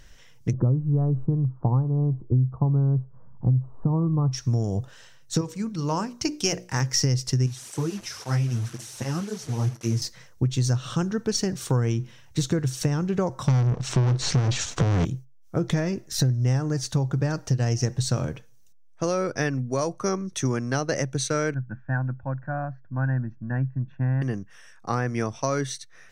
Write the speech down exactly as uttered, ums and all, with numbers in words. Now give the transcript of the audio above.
negotiation, finance, e-commerce, and so much more. So if you'd like to get access to these free trainings with founders like this, which is one hundred percent free, just go to founder.com forward slash free. Okay, so now let's talk about today's episode. Hello and welcome to another episode of the Founder Podcast. My name is Nathan Chan and I am your host.